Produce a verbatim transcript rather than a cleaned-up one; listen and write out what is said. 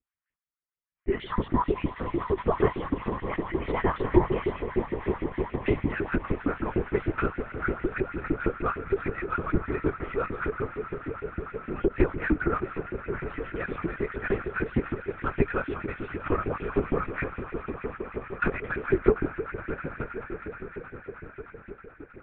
Le changement des méthodes de transformation des conserves déjà largement engagé.